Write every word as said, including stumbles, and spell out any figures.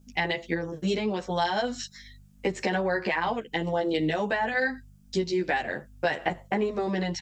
And if you're leading with love, it's going to work out. And when you know better, you do better. But at any moment in